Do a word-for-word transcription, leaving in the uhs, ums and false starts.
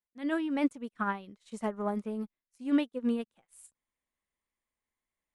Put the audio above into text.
I know you meant to be kind, she said, relenting, so you may give me a kiss.